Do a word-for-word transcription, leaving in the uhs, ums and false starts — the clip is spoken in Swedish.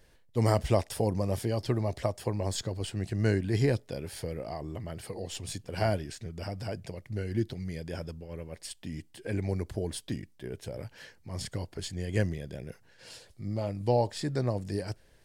de här plattformarna, för jag tror de här plattformarna har skapat så mycket möjligheter för alla, men för oss som sitter här just nu, det hade, det hade inte varit möjligt om media hade bara varit styrt eller monopolstyrt, vet så här. Man skapar sin egen media nu. Men baksidan av det är att